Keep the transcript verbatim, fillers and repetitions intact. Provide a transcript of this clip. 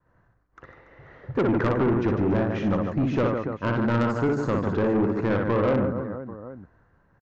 Film coverage of the election of Taoiseach Ata Nasa, so today with Claire Byrne.